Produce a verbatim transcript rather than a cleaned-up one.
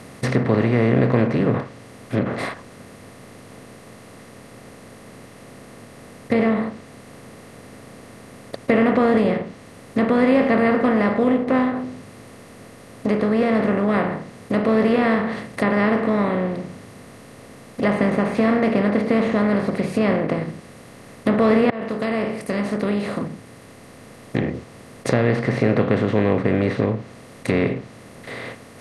es que podría irme contigo. Pero... Pero no podría. No podría cargar con la culpa de tu vida en otro lugar. No podría cargar con la sensación de que no te estoy ayudando lo suficiente. No podría ver tu cara de que extrañas a tu hijo. ¿Sabes que siento que eso es un eufemismo? Que